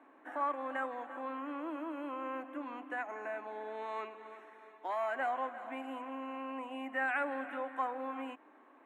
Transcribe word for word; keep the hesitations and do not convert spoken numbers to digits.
لو كنتم تعلمون قال رب إني دعوت قومي